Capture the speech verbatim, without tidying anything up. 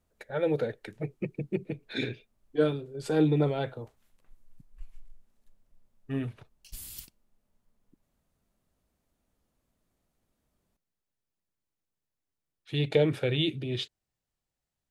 انا متاكد. يلا اسالني، انا معاك اهو. مم. في كام فريق بيشترك